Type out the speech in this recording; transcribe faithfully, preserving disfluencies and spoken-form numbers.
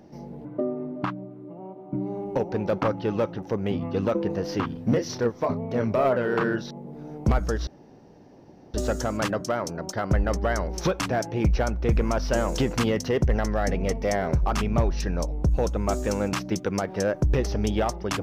Open the book, you're looking for me, you're looking to see Mister fucking Butters. My verses are coming around, I'm coming around. Flip that page, I'm digging my sound. Give me a tip and I'm writing it down. I'm emotional, holding my feelings deep in my gut, pissing me off with your